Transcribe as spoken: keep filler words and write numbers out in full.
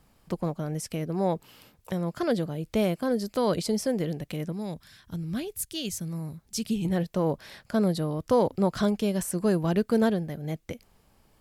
男の子なんですけれども、あの彼女がいて、彼女と一緒に住んでるんだけれども、あの毎月その時期になると彼女との関係がすごい悪くなるんだよねって